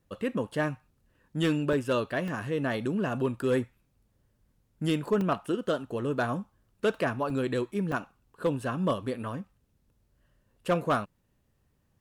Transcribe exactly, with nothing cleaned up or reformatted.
ở Tiết Mộc Trang. Nhưng bây giờ cái hả hê này đúng là buồn cười. Nhìn khuôn mặt dữ tợn của Lôi Báo, tất cả mọi người đều im lặng, không dám mở miệng nói. Trong khoảng